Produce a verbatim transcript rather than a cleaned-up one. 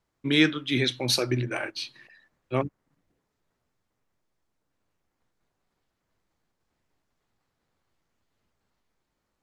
medo de responsabilidade. Então,